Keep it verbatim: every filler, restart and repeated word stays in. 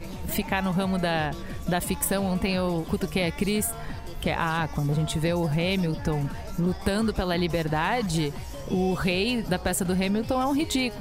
ficar no ramo da, da ficção. Ontem eu cutuquei a Cris, que é, ah, quando a gente vê o Hamilton lutando pela liberdade, o rei da peça do Hamilton é um ridículo.